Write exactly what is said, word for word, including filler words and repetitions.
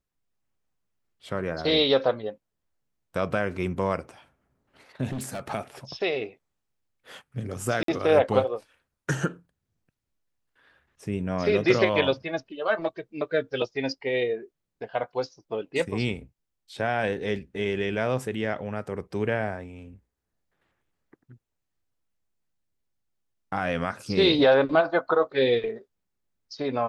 Yo ya la vi. Sí, yo también. Total, ¿qué importa? El zapato. Sí, Me lo sí, saco estoy de después. acuerdo. Sí, no, el Sí, dice que los otro. tienes que llevar, no que, no que te los tienes que dejar puestos todo el tiempo, sí. Sí. Ya el, el- el helado sería una tortura y además Sí, y que. además yo creo que, sí, no.